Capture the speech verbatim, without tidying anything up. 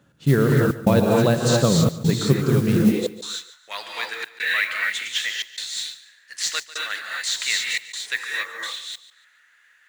Here, by the flat stone, they cooked their meals. While the weather like changes, and slept at night in skin, thick clothes.